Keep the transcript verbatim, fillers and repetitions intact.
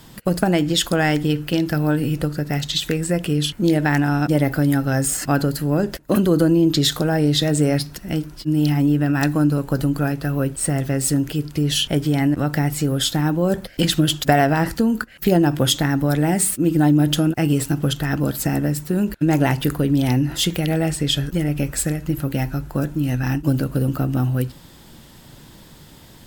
Ott van egy iskola egyébként, ahol hitoktatást is végzek, és nyilván a gyerekanyag az adott volt. Ondódon nincs iskola, és ezért egy néhány éve már gondolkodunk rajta, hogy szervezzünk itt is egy ilyen vakációs tábort, és most belevágtunk. Félnapos tábor lesz, míg Nagymacson egész napos tábort szerveztünk. Meglátjuk, hogy milyen sikere lesz, és a gyerekek szeretni fogják, akkor nyilván gondolkodunk abban, hogy